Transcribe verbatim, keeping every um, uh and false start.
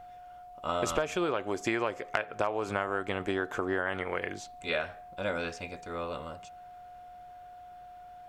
Um, Especially, like, with you, like, I, that was never going to be your career anyways. Yeah, I didn't really think it through all that much.